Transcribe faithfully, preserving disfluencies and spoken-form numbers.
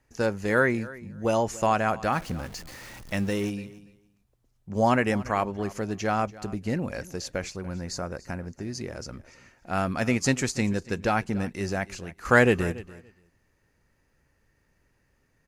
a very well thought out document, and they wanted him probably for the job to begin with, especially when they saw that kind of enthusiasm. Um, I think it's interesting that the document is actually credited